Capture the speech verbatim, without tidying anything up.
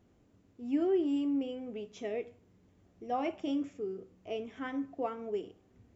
Eu Yee Ming Richard Loy Keng Foo and Han Guangwei